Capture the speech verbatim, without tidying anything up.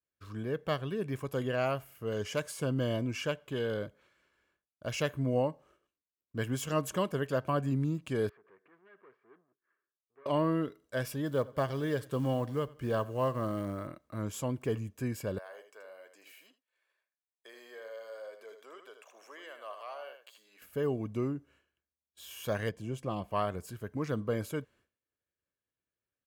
Je voulais parler à des photographes euh, chaque semaine ou chaque euh, à chaque mois. Mais je me suis rendu compte avec la pandémie que c'était quasiment impossible. Un, essayer de parler à ce monde-là puis avoir un, un son de qualité, ça allait être un défi. Et euh, de deux, de trouver un horaire qui fait aux deux, ça aurait été juste l'enfer. Là, tu sais. Fait que moi, j'aime bien ça.